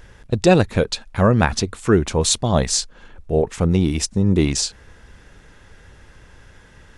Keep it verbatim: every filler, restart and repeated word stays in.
a delicate aromatic fruit or spice brought from the East Indies.